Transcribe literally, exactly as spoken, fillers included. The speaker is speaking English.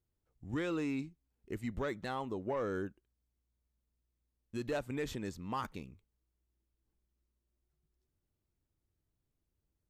really, if you break down the word, the definition is mocking.